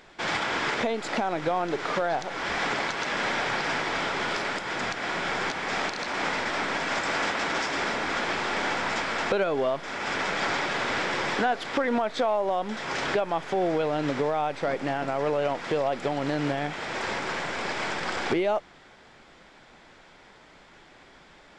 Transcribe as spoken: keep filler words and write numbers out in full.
Paint's kind of gone to crap. But oh well. And that's pretty much all of them. Got my four-wheeler in the garage right now, and I really don't feel like going in there. But yep.